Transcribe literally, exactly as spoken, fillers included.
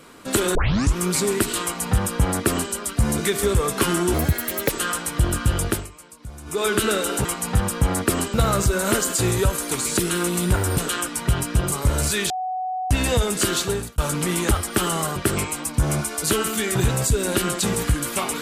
Goldene Nase heißt sie auf der Sina. Sie hier und sie schläft bei mir. So viel Hitze im Tiefkühlfach.